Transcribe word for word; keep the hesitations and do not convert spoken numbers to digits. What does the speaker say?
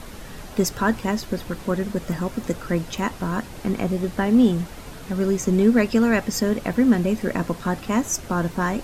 This podcast was recorded with the help of the Craig chatbot and edited by me. I release a new regular episode every Monday through Apple Podcasts, Spotify,